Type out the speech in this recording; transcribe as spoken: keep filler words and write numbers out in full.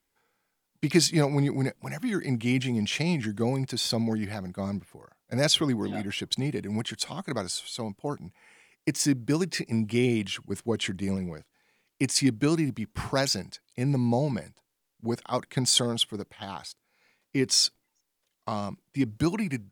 Because, you know, when you, when, whenever you're engaging in change, you're going to somewhere you haven't gone before. And that's really where yeah. leadership's needed. And what you're talking about is so important. It's the ability to engage with what you're dealing with. It's the ability to be present in the moment without concerns for the past. It's um, the ability to